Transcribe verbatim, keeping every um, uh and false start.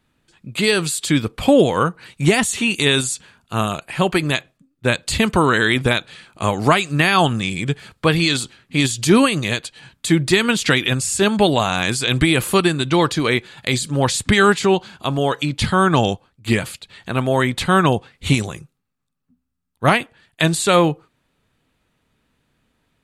gives to the poor, yes, he is uh, helping that that temporary, that uh, right now need, but he is he is doing it to demonstrate and symbolize and be a foot in the door to a, a more spiritual, a more eternal gift and a more eternal healing. Right? And so